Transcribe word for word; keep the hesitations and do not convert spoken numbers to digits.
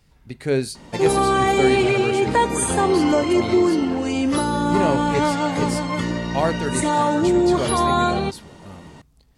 because I guess it's the thirtieth anniversary of the forties. You know, it's it's our thirtieth anniversary too. I was thinking about this